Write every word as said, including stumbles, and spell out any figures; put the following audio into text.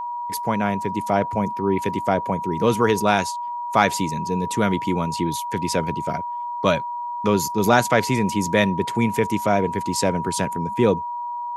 fifty-six point nine, fifty-five point three, fifty-five point three. Those were his last five seasons. In the two M V P ones, he was fifty-seven, fifty-five. But those those last five seasons, he's been between fifty-five and fifty-seven percent from the field.